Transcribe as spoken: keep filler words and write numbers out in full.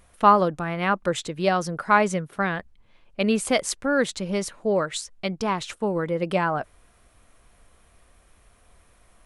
followed by an outburst of yells and cries in front, and he set spurs to his horse and dashed forward at a gallop.